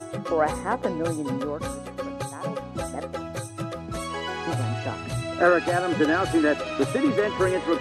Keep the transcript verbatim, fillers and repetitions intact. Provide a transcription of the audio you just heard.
For a half a million New Yorkers, Eric Adams announcing that the city's entering into a